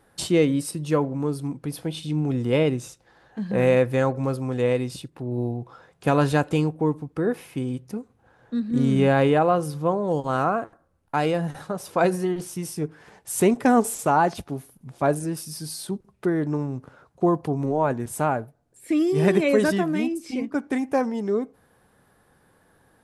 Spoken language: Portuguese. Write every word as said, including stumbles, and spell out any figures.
sentia isso de algumas, principalmente de mulheres, Uhum. é, vem algumas mulheres, tipo, que elas já têm o corpo perfeito, e Uhum. aí elas vão lá, aí elas fazem exercício sem cansar, tipo, faz exercício super num corpo mole, sabe? E aí Sim, é depois de vinte e exatamente. cinco, trinta minutos,